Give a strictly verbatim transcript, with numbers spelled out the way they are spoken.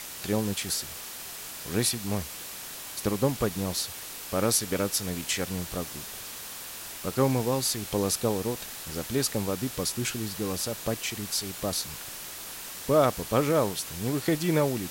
Смотрел на часы. Уже седьмой. С трудом поднялся. Пора собираться на вечернюю прогулку. Пока умывался и полоскал рот, за плеском воды послышались голоса падчерицы и пасынка. «Папа, пожалуйста, не выходи на улицу.